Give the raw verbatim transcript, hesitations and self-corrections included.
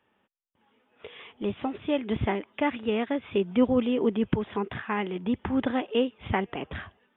L'essentiel de sa carrière s'est déroulé au dépôt central des poudres et salpêtres.